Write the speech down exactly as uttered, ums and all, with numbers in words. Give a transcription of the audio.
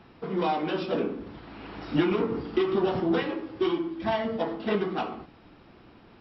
You are mentioning, you know, it was when a kind of chemical